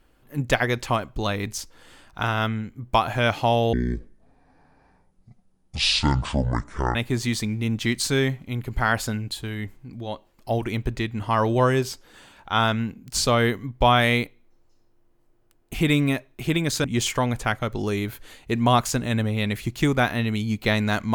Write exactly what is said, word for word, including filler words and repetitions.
dagger type blades. Um, but her whole central mechanic is using ninjutsu in comparison to what old Impa did in Hyrule Warriors. Um, so by hitting hitting a certain your strong attack, I believe, it marks an enemy, and if you kill that enemy, you gain that